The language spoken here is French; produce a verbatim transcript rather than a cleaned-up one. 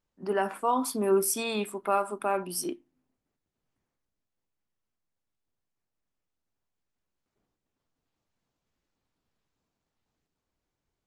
de la force, mais aussi il faut pas, faut pas abuser.